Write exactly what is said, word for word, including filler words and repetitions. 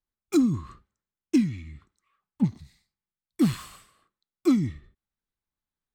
Ooh, ooh, ooh, ooh, ooh.